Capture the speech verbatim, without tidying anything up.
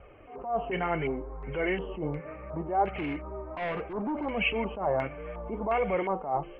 सौ सेनानी, गणेश सिंह विद्यार्थी और उर्दू के मशहूर शायर इकबाल वर्मा का